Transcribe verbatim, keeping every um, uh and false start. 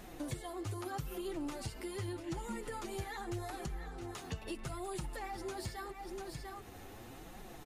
No chão tu afirmas que muito me ama, e com os pés no chão, no chão.